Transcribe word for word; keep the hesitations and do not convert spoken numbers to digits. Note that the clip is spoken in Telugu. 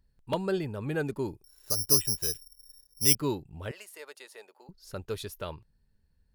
మమ్మల్ని నమ్మినందుకు సంతోషం సార్. మీకు మళ్ళీ సేవ చేసేందుకు సంతోషిస్తాం.